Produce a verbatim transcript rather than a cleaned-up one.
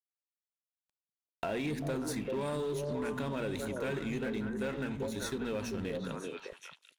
Ahí están situados una cámara digital y una linterna en posición de bayoneta.